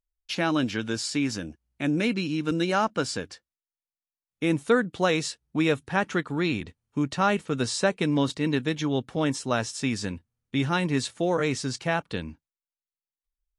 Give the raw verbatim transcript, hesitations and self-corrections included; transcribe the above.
challenger this season, and maybe even the opposite. In third place, we have Patrick Reed, who tied for the second most individual points last season, behind his four aces captain.